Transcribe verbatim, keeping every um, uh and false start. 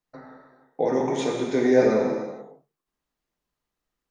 Oroko santutegia dago.